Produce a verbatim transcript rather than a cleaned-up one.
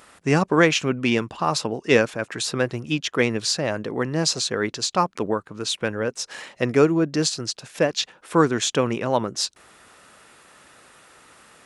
The operation would be impossible if, after cementing each grain of sand, it were necessary to stop the work of the spinnerets and go to a distance to fetch further stony elements.